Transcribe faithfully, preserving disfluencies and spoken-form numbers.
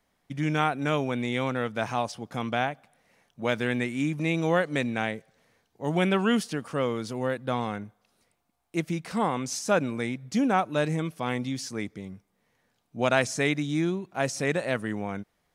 You do not know when the owner of the house will come back, whether in the evening or at midnight, or when the rooster crows or at dawn. If he comes suddenly, do not let him find you sleeping. What I say to you, I say to everyone,